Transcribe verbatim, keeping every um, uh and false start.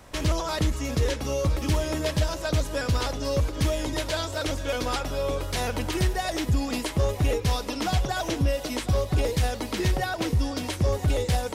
You know how the thing they go. The way you dey dance, I go spend my dough. The way you dey dance, I go spend my dough. Everything that you do is okay. All the love that we make is okay. Everything that we do is okay.